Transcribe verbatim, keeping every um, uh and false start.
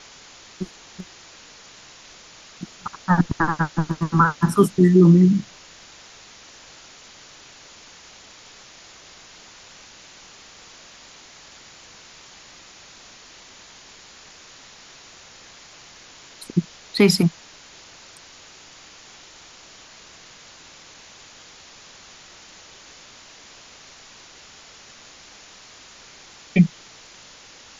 Más sucede lo mismo. Sí, sí. Sí.